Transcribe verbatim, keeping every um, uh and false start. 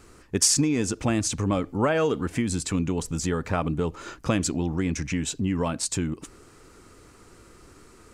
It sneers at plans to promote rail. It refuses to endorse the zero carbon bill, claims it will reintroduce new rights to